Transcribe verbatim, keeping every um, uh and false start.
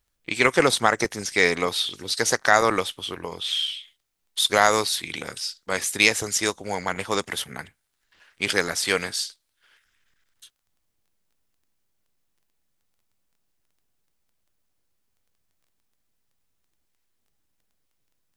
Y creo que los marketings que los, los que ha sacado, los, pues, los, los grados y las maestrías han sido como manejo de personal y relaciones.